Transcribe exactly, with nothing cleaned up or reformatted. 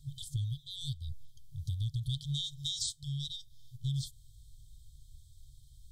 que foi uma merda, entendeu? Tanto é que na, na história eles